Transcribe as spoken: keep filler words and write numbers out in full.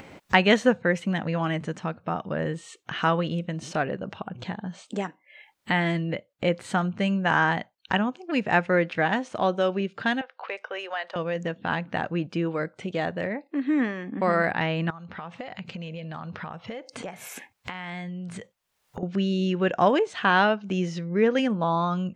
I guess the first thing that we wanted to talk about was how we even started the podcast. Yeah. And it's something that I don't think we've ever addressed, although we've kind of quickly went over the fact that we do work together mm-hmm, for mm-hmm. a nonprofit, a Canadian nonprofit. Yes. And we would always have these really long